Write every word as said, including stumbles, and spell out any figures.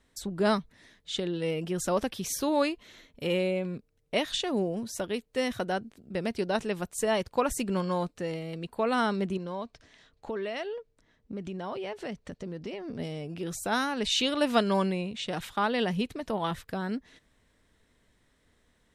סוגה של גרסאות הכיסוי, איכשהו שרית חדד באמת יודעת לבצע את כל הסגנונות מכל המדינות, כולל מדינה אויבת. אתם יודעים, גרסה לשיר לבנוני שהפכה ללהיט מטורף כאן,